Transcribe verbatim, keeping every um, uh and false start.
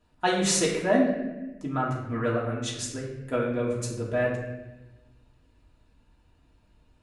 "Are you sick then?" demanded Marilla anxiously, going over to the bed.